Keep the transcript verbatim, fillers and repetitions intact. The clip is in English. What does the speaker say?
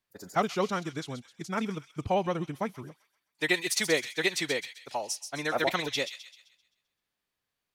How did Showtime get this one? It's not even the, the Paul brother who can fight for real. They're getting, it's too big. They're getting too big, the Pauls. I mean, they're, they're becoming legit.